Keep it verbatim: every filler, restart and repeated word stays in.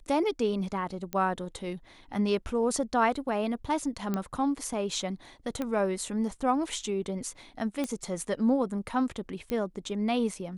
Then the Dean had added a word or two, and the applause had died away in a pleasant hum of conversation that arose from the throng of students and visitors that more than comfortably filled the gymnasium.